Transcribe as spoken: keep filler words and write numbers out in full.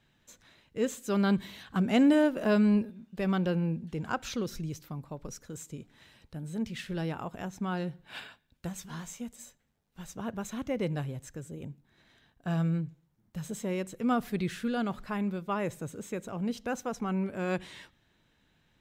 ist, sondern am Ende, ähm, wenn man dann den Abschluss liest von Corpus Christi, dann sind die Schüler ja auch erstmal, das war's jetzt? Was, war, was hat er denn da jetzt gesehen? Ähm, das ist ja jetzt immer für die Schüler noch kein Beweis. Das ist jetzt auch nicht das, was man äh,